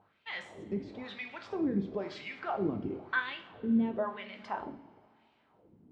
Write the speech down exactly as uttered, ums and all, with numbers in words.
Yes. Excuse me, what's the weirdest place you've gotten lucky? I never win and tell.